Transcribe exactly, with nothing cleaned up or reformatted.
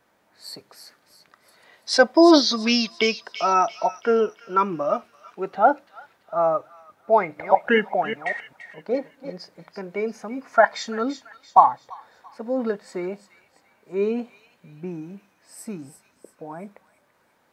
six. Suppose we take a octal number with a uh, point, octal point, okay, means it contains some fractional part. Suppose let's say A, B, C point